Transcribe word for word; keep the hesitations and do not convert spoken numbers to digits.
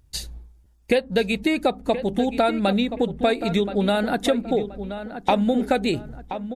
Ket dagiti kapkapututan manipod pay idiununan at tiyempo. Ammum kadi,